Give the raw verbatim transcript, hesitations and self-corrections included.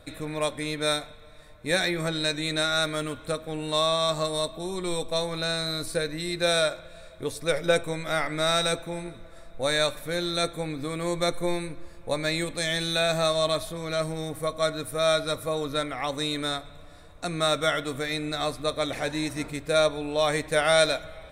رقيبا يا أيها الذين آمنوا اتقوا الله وقولوا قولا سديدا يصلح لكم أعمالكم ويغفر لكم ذنوبكم ومن يطع الله ورسوله فقد فاز فوزا عظيما. أما بعد، فإن أصدق الحديث كتاب الله تعالى